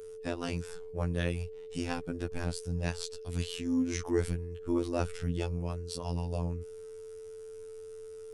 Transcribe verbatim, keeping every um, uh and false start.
At length, one day, he happened to pass the nest of a huge griffin who had left her young ones all alone.